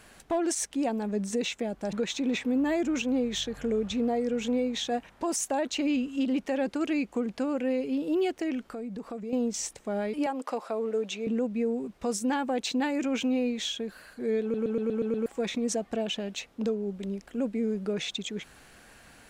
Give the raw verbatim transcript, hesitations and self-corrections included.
Polski, a nawet ze świata. Gościliśmy najróżniejszych ludzi, najróżniejsze postacie i, i literatury, i kultury, i, i nie tylko, i duchowieństwa. Jan kochał ludzi, lubił poznawać najróżniejszych, właśnie zapraszać do Łubnik, lubił ich gościć.